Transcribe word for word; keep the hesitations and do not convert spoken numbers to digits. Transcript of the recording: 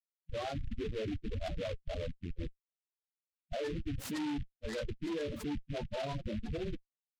trying to get ready for the outright pilot season. As you can see, I got the P S two pump on and